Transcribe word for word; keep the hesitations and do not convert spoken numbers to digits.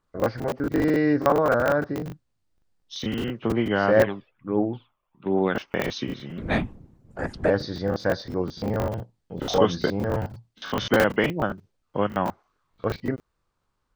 Eu gosto muito de Valorant, Sim, tô ligado. C S, Do, do FPSzinho, né? FPSzinho, CSGOzinho, um Você considera, CODzinho. você considera bem, mano? Ou não? Gosto de